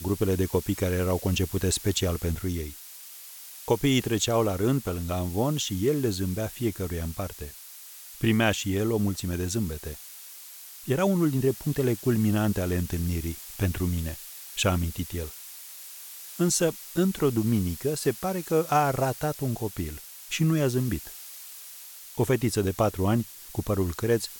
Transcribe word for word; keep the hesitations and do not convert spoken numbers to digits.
grupele de copii care erau concepute special pentru ei. Copiii treceau la rând pe lângă amvon și el le zâmbea fiecăruia în parte. Primea și el o mulțime de zâmbete. Era unul dintre punctele culminante ale întâlnirii pentru mine, și-a amintit el. Însă, într-o duminică, se pare că a ratat un copil și nu i-a zâmbit. O fetiță de patru ani, cu părul creț,